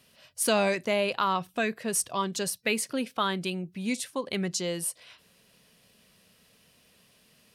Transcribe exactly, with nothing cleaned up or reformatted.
So they are focused on just basically finding beautiful images